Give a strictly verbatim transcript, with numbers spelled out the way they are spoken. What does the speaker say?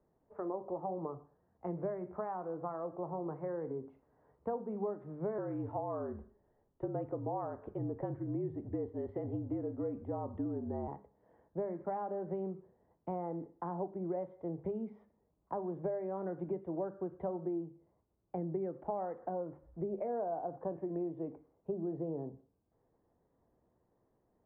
from Oklahoma and very proud of our Oklahoma heritage. Toby worked very hard to make a mark in the country music business, and he did a great job doing that. Very proud of him, and I hope he rests in peace. I was very honored to get to work with Toby and be a part of the era of country music he was in.